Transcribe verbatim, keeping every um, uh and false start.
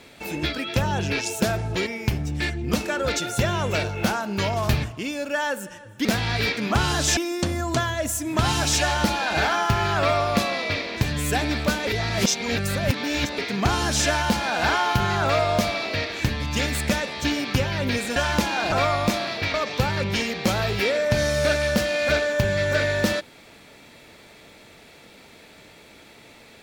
Не прикажешь забыть. Ну, короче, взяло оно и разбирает. Машилась Маша, а-о, сани пояснут фейбит. Маша, а-о, где искать тебя не знаю, погибает.